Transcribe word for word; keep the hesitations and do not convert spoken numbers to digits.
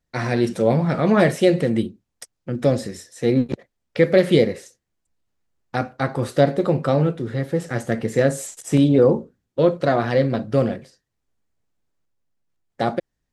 Ajá, listo. Vamos a, vamos a ver si entendí. Entonces, sería, ¿qué prefieres? A- ¿acostarte con cada uno de tus jefes hasta que seas C E O o o trabajar en McDonald's?